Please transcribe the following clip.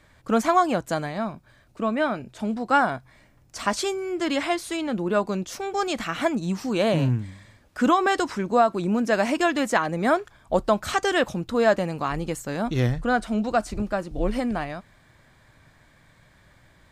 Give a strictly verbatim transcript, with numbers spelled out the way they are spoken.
그런 상황이었잖아요. 그러면 정부가 자신들이 할 수 있는 노력은 충분히 다 한 이후에 음. 그럼에도 불구하고 이 문제가 해결되지 않으면 어떤 카드를 검토해야 되는 거 아니겠어요? 예. 그러나 정부가 지금까지 뭘 했나요?